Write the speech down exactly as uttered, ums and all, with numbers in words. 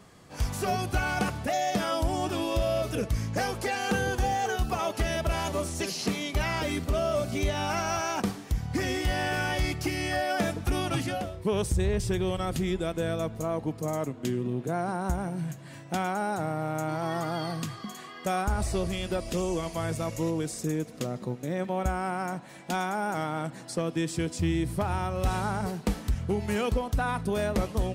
Soltar a teia um do outro. Eu quero ver o pau quebrar, você xingar e bloquear. E é aí que eu entro no jogo. Você chegou na vida dela pra ocupar o meu lugar. Ah, tá sorrindo à toa, mas na boa é cedo pra comemorar. Ah, só deixa eu te falar, o meu contato ela não